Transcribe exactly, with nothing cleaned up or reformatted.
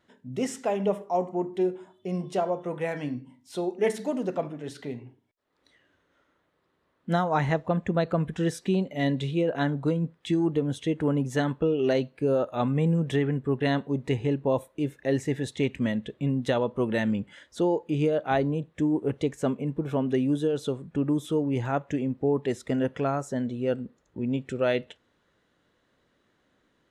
this kind of output in Java programming. So let's go to the computer screen. Now I have come to my computer screen, and here I'm going to demonstrate one example like uh, a menu driven program with the help of if else if statement in Java programming. So here I need to uh, take some input from the user. So to do so we have to import a scanner class, and here we need to write